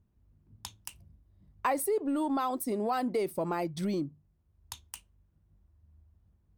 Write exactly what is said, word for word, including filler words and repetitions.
I see blue mountain one day for my dream.